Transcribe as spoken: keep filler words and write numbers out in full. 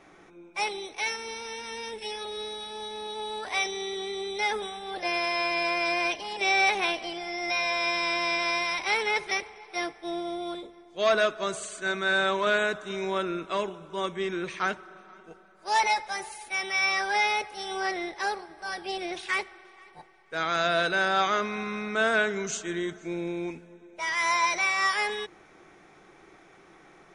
أن أنذروا أنه لا إله إلا أنا فاتقون خلق السماوات والأرض بالحق خلق السماوات والأرض بالحق تعالى عما يشركون تعالى عما